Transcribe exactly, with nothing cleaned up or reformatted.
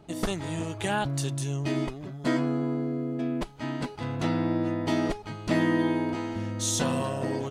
Anything you got to do. So